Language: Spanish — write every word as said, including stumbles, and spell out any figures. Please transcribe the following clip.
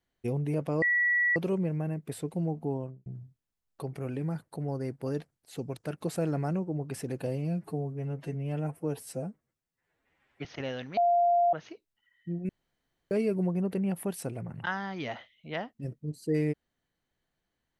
de un día para otro mi hermana empezó como con, con problemas como de poder soportar cosas en la mano, como que se le caían, como que no tenía la fuerza. ¿Que se le dormía o así? Y caía como que no tenía fuerza en la mano. Ah, ya, ya. Entonces